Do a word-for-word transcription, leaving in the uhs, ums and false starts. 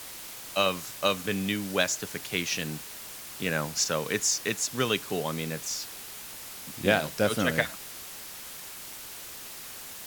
of of the new Westification, you know. So it's it's really cool. I mean, it's yeah, you know, definitely. Go check out.